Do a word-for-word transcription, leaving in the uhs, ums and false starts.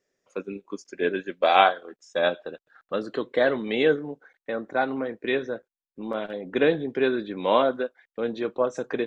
fazendo costureira de bairro, etcétera. Mas o que eu quero mesmo é entrar numa empresa, numa grande empresa de moda, onde eu possa crescer